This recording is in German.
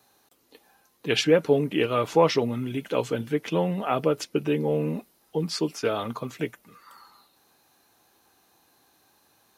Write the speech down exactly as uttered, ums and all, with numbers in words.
Der Schwerpunkt ihrer Forschungen liegt auf Entwicklung, Arbeitsbedingungen und sozialen Konflikten.